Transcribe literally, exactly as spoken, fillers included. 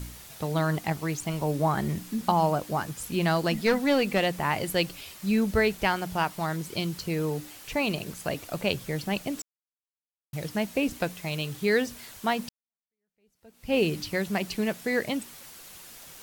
to learn every single one mm-hmm. all at once. You know, like you're really good at that. Is like you break down the platforms into trainings. Like, okay, here's my Instagram, here's my Facebook training, here's my Facebook page, here's my tune up for your Insta.